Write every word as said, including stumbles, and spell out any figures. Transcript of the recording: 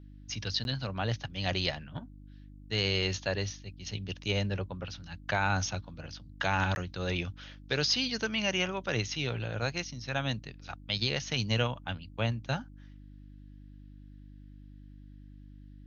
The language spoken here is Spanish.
situaciones normales también haría, ¿no? De estar este, quizá invirtiéndolo, comprarse una casa, comprarse un carro y todo ello. Pero sí, yo también haría algo parecido. La verdad que sinceramente, o sea, me llega ese dinero a mi cuenta